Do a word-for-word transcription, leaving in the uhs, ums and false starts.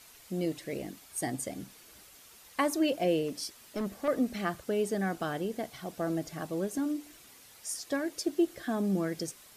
nutrient sensing. As we age, important pathways in our body that help our metabolism start to become more dis-